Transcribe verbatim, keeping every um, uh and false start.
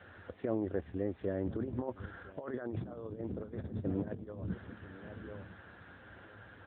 y resiliencia en turismo, organizado dentro de este seminario